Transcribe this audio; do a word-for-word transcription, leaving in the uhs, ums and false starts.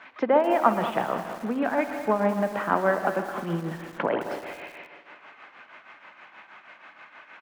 Today on the show, we are exploring the power of a clean slate.